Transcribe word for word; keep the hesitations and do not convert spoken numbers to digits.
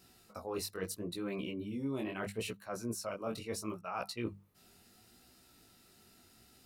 the Holy Spirit's been doing in you and in Archbishop Cousins. So I'd love to hear some of that too.